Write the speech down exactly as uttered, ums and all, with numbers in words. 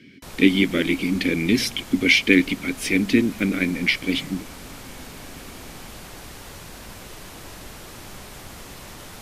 Der jeweilige Internist überstellt die Patientin an einen entsprechenden